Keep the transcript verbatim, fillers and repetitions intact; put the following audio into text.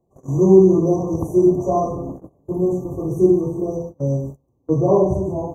Louis, the city charter, commissioner for the city of Flint, and regardless of